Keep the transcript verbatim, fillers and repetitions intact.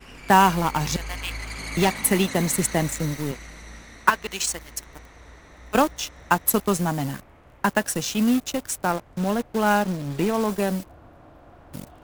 táhla a řemeny, jak celý ten systém funguje. A když se něco stane, proč a co to znamená? A tak se Šimíček stal molekulárním biologem,